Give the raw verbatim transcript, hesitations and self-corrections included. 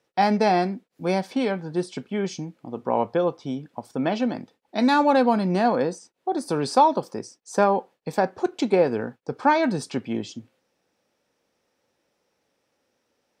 And then we have here the distribution or the probability of the measurement. And now what I want to know is, what is the result of this? So if I put together the prior distribution